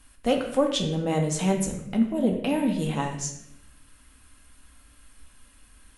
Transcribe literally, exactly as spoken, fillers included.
Thank fortune the man is handsome, and what an air he has!